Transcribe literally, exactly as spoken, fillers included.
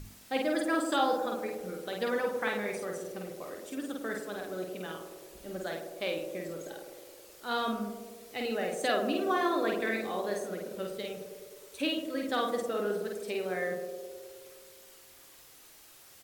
Like, there was no solid concrete proof. Like, there were no primary sources coming forward. She was the first one that really came out and was like, hey, here's what's up. Um, anyway, so meanwhile, like, during all this and, like, the posting, Tate deletes all of his photos with Taylor.